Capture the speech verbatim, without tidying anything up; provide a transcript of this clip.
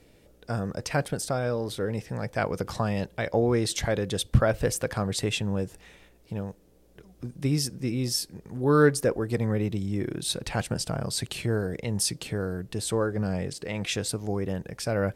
um, attachment styles or anything like that with a client, I always try to just preface the conversation with, you know, these these words that we're getting ready to use, attachment styles, secure, insecure, disorganized, anxious, avoidant, et cetera.